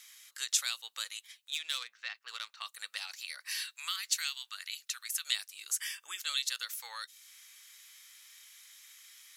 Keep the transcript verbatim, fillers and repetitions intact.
Good travel buddy, you know exactly what I'm talking about here. My travel buddy, Teresa Matthews. We've known each other for